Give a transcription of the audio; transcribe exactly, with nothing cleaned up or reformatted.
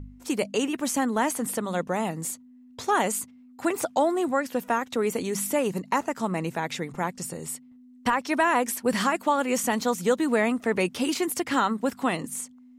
fifty to eighty percent less than similar brands. Plus, Quince only works with factories that use safe and ethical manufacturing practices. Pack your bags with high-quality essentials you'll be wearing for vacations to come with Quince.